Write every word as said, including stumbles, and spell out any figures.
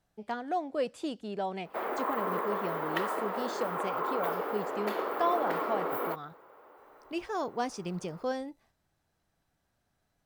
刚弄过铁基路呢，这款的违规行为，司机上侪会去互人开一张九万块的罚单。你好，我是林静芬。